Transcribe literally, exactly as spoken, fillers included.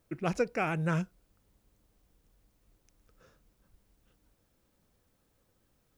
หยุดราชการนะ